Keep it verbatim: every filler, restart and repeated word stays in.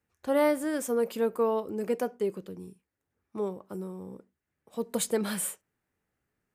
とりあえずその記録を抜けたっていうことにもうあのほっとしてます。